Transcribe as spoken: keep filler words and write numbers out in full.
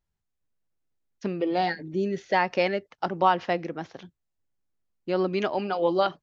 اقسم بالله عابدين الساعة كانت أربعة الفجر مثلا. يلا بينا قمنا والله.